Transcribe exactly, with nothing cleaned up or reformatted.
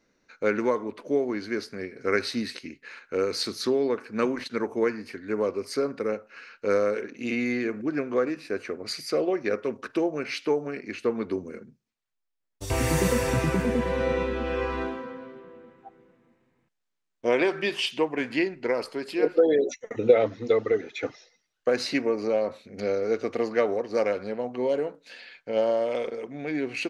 Льва Гудкова, известный российский социолог, научный руководитель Левада-центра. И будем говорить о чем? О социологии, о том, кто мы, что мы и что мы думаем. Лев Дмитриевич, добрый день, здравствуйте. Добрый вечер, да, добрый вечер. Спасибо за этот разговор, заранее вам говорю. Мы